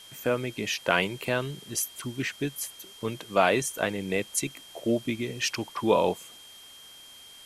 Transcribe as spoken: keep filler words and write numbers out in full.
L-förmige Steinkern ist zugespitzt und weist eine netzig-grubige Struktur auf.